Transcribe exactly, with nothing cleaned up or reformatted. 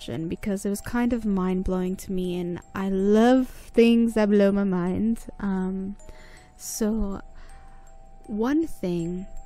because it was kind of mind-blowing to me, and I love things that blow my mind. Um, so one thing